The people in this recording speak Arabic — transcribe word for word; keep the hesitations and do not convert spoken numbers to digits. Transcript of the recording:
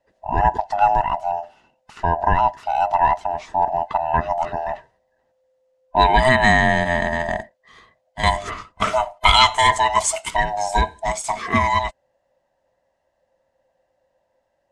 وأنا كنت جامر قديم فبقيت في دلوقتي مشهور ممكن الواحد يغني. والله أنا أنا أعترف على نفس الكلام بالظبط نفس الحاجة.